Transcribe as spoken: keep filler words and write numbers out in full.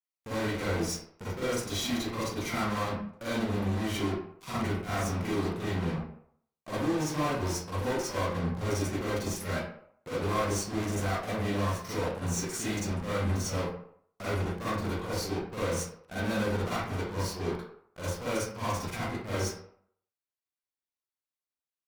There he goes, the first to shoot across the tram line, earning him the usual one hundred thousand guilder premium. Of all his rivals, a Volkswagen poses the greatest threat, but the rider squeezes out every last drop and succeeds in throwing himself over the front of the crosswalk first, and then over the back of the crosswalk, as first past a traffic post,